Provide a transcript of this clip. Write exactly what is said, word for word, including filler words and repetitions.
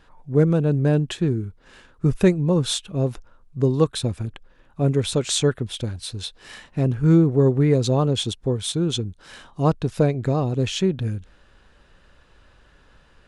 women and men too, who think most of the looks of it under such circumstances, and who, were we as honest as poor Susan, ought to thank God as she did.